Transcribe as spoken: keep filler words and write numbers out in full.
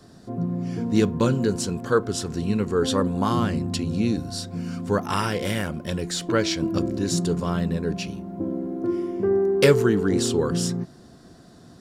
The abundance and purpose of the universe are mine to use, for I am an expression of this divine energy. Every resource,